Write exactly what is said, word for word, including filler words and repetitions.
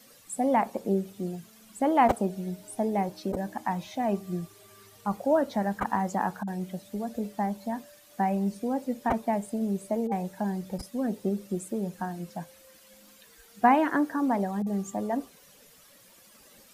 Sallah ta ɗaya kenan. Sallah ta biyu sallah ce raka'a sha biyu. A kowace raka'a za a karanta suratul Fatiha, bayan suratul Fatiha sai mai sallah ya karanta surar da yake so ya karanta. Bayan an kammala wannan sallar